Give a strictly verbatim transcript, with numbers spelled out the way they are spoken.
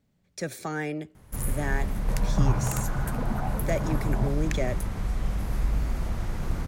to find that peace that you can only get